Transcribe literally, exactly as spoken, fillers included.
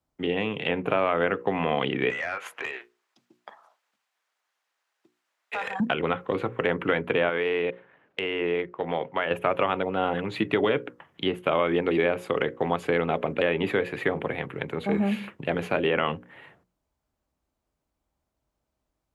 Bien, he entrado a ver como ideas de Ajá. algunas cosas. Por ejemplo, entré a ver eh, como, bueno, estaba trabajando en, una- en un sitio web y estaba viendo ideas sobre cómo hacer una pantalla de inicio de sesión, por ejemplo. Entonces Ujú. ya me salieron